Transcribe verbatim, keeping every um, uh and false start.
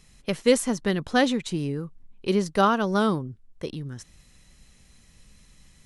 If this has been a pleasure to you, it is God alone that you must